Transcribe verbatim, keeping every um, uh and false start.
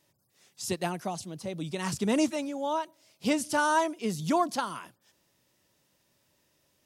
Sit down across from a table. You can ask him anything you want. His time is your time.